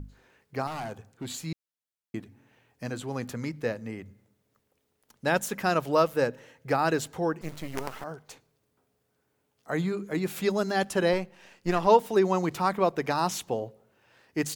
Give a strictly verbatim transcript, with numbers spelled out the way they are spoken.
God who sees need and is willing to meet that need. That's the kind of love that God has poured into your heart. Are you, are you feeling that today? You know, hopefully when we talk about the gospel, it's